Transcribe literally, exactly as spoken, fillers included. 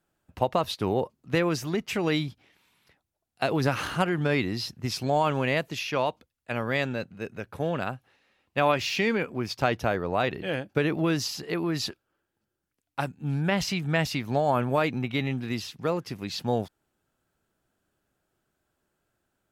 pop-up store, there was literally, it was one hundred metres. This line went out the shop and around the, the, the corner. Now, I assume it was Tay-Tay related, yeah. but it was it was a massive, massive line waiting to get into this relatively small